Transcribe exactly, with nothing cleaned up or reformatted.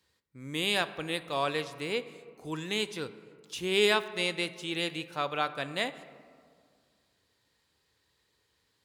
में अपने कालज दे खु'लने च छे हफ्तें दे चिरै दी खबरा कन्नै